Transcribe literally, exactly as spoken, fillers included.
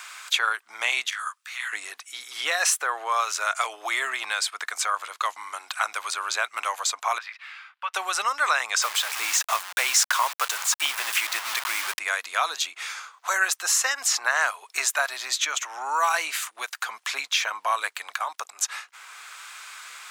Major period. Yes, there was a, a weariness with the Conservative government and there was a resentment over some policies, but there was an underlying assumption, at least, of base competence, even if you didn't agree with the ideology. Whereas the sense now is that it is just rife with complete shambolic incompetence.